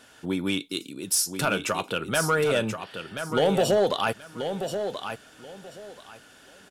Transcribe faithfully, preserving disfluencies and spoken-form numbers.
We we it, it's we, kind of dropped out of memory, and dropped out of memory. Lo and behold, I lo and behold, I lo and behold, I.